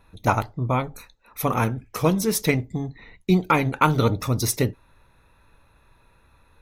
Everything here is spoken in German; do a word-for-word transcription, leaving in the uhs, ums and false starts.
Datenbank von einem Konsistenten in einen anderen Konsistenten